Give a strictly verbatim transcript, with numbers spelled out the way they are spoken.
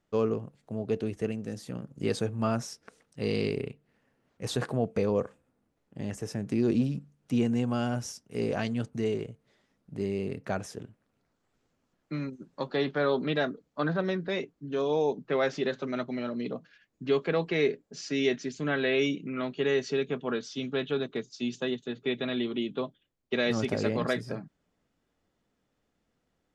solo, como que tuviste la intención. Y eso es más, eh, eso es como peor en este sentido y tiene más eh, años de, de cárcel. Mm, ok, pero mira, honestamente, yo te voy a decir esto, al menos como yo lo miro. Yo creo que si existe una ley, no quiere decir que por el simple hecho de que exista y esté escrita en el librito, quiera No, decir que está sea bien, sí, sí. correcta.